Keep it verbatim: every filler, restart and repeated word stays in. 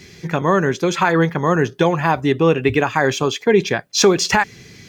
income earners, those higher income earners don't have the ability to get a higher Social Security check. So it's tax